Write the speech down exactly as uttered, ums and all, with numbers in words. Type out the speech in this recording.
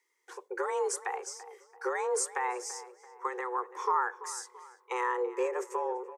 green space. Green space where there were parks and beautiful